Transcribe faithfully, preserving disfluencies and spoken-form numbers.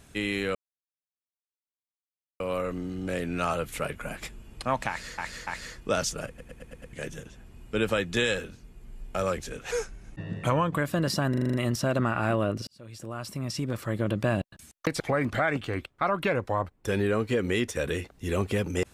may or may not have tried crack. Okay. Last night, I did. But if I did, I liked it. I want Griffin to sign the inside of my eyelids, so he's the last thing I see before I go to bed. It's a plain patty cake. I don't get it, Bob. Then you don't get me, Teddy. You don't get me.